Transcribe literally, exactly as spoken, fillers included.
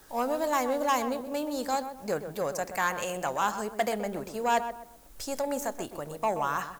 โอ้ยไม่เป็นไรไม่เป็นไรไม่ไม่มีก็เดี๋ยวเดี๋ยวจัดการเองแต่ว่าเฮ้ยประเด็นมันอยู่ที่ว่าพี่ต้องมีสติกว่านี้เปล่าวะ